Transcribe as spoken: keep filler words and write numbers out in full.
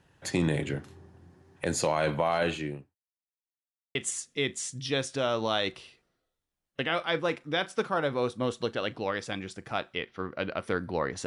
teenager. And so I advise you. It's it's just a like like I, I've like that's the card I've most looked at, like Glorious Enders to cut it for a, a third Glorious